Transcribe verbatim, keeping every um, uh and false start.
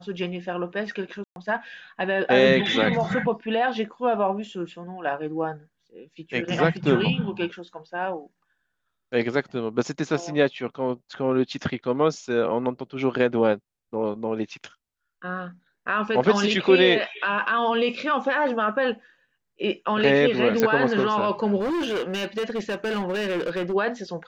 de Jennifer Lopez, quelque chose comme ça, avec, avec beaucoup de morceaux populaires. J'ai cru avoir vu ce, son nom, la Redouane, featuring, featuring ou quelque chose comme ça. Ou... Exactement. Ben, c'était sa signature. Quand, quand le titre il commence, on entend toujours Redouane dans, dans les titres. Ah, ah en fait, en fait on si tu connais... ah, ah, on l'écrit, en fait, ah, je me rappelle, et on l'écrit Redouane, genre comme, comme rouge, mais peut-être il s'appelle en vrai Redouane, c'est son